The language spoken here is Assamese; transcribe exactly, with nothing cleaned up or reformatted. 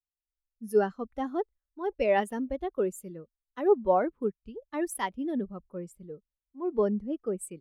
যোৱা সপ্তাহত মই পেৰাজাম্প এটা কৰিছিলোঁ আৰু বৰ ফূৰ্তি আৰু স্বাধীন অনুভৱ কৰিছিলোঁ, মোৰ বন্ধুৱে কৈছিল।